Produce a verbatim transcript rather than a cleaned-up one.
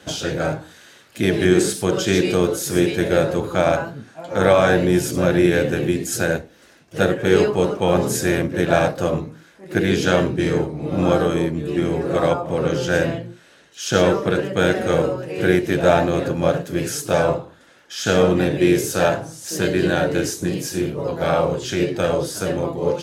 ki je bil spočet od Svetega Duha, rojen iz Marije Device, trpel pod Poncijem Pilatom, križan bil, umrl in bil v grob položen, šel pred pekel, tretji dan od mrtvih stal, šel v nebesa, sedi na desnici Boga Očeta Vsemogočega.